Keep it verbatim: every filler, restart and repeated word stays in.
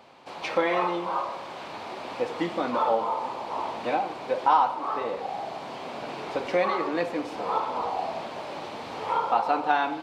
training is different of, you know, the art is there. So training is necessary, but sometimes